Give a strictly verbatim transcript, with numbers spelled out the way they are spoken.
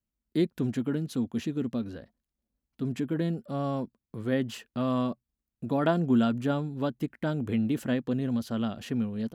एक तुमचेकडेन चवकशी करपाक जाय. तुमचेकडेन वॅज गोडान गुलाब जाम वा तिखटांत भेंडी फ्राय पनीर मसाला अशें मेळूं येता?